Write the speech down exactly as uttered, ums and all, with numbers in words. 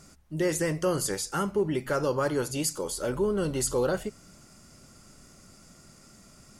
Desde entonces han publicado varios discos, algunos en discográficas